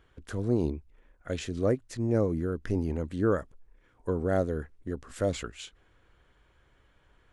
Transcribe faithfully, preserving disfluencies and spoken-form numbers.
Tolene, I should like to know your opinion of Europe, or rather, your professors.